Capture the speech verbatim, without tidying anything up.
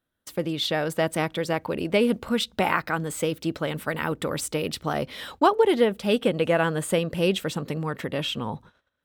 for these shows, that's Actors Equity, they had pushed back on the safety plan for an outdoor stage play. What would it have taken to get on the same page for something more traditional?